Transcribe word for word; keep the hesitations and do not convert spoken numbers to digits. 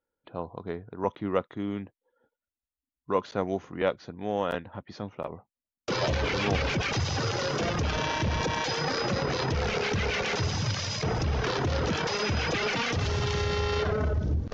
Tell, okay, Rocky Raccoon, Roxanne Wolf Reacts and more, and Happy Sunflower. And more.